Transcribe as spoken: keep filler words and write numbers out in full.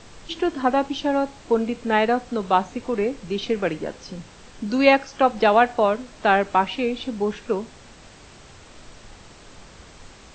বিশিষ্ট ধাঁধা বিশারদ পণ্ডিত ন্যায়রত্ন বাসে করে দেশের বাড়ি যাচ্ছে। দুই এক স্টপ যাওয়ার পর তার পাশে এসে বসল